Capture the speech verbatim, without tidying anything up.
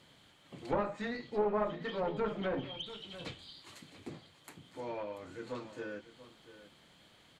Voici où on va habiter pendant deux semaines. Oh, le dentelle.